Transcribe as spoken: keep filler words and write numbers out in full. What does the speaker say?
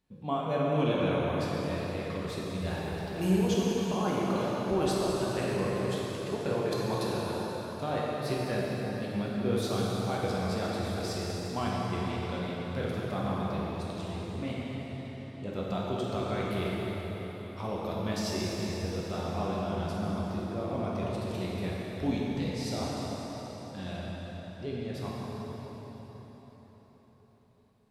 Ma- meidän muille veronmaksajille ei ole siitä mitään. Niin olisi ollut aikaa poistaa tämän verotuksen. Rupeaa oikeasti maksamaan. Tai sitten, niin kuin me jossain aikaisemmassa jaksossa mainittiin, niin perustetaan ammattiyhdistys me. Ja tota, kutsutaan kaikki halukkaat messiin ja sitten tota, hallinnoidaan sen ammattiyhdistysliikkeen puitteissa jengiä samaan.